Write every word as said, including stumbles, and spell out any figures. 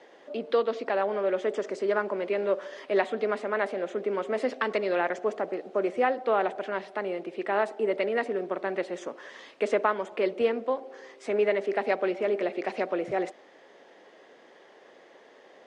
Y todos y cada uno de los hechos que se llevan cometiendo en las últimas semanas y en los últimos meses han tenido la respuesta policial. Todas las personas están identificadas y detenidas y lo importante es eso, que sepamos que el tiempo se mide en eficacia policial y que la eficacia policial es